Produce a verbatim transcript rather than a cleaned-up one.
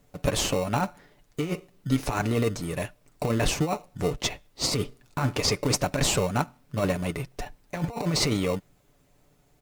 persona e di fargliele dire con la sua voce, sì, anche se questa persona non le ha mai dette. È un po' come se io